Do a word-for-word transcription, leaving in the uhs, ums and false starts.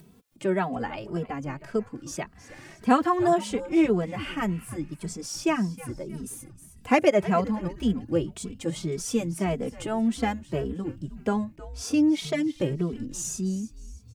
就让我来为大家科普一下。条通呢是日文的汉字，也就是巷子的意思。台北的条通的地理位置就是现在的中山北路以东，新生北路以西。